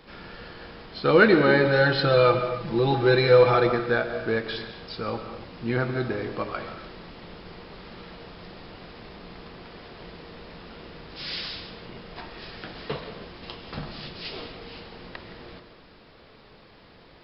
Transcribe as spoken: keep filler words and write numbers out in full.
So anyway, there's a little video how to get that fixed. So you have a good day. Bye-bye.